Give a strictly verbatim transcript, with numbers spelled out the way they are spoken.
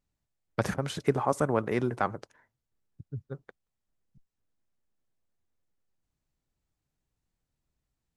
ما تفهمش ايه اللي حصل ولا ايه اللي اتعمل.